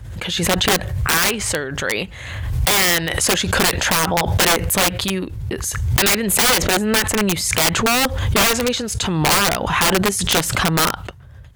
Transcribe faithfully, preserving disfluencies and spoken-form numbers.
because she said she had eye surgery, and so she couldn't travel. But it's like you, it's, and I didn't say this, but isn't that something you schedule? Your reservation's tomorrow. How did this just come up?